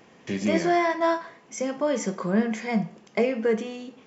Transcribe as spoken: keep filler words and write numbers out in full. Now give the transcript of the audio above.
that's why ah now Singapore is a Korean trend everybody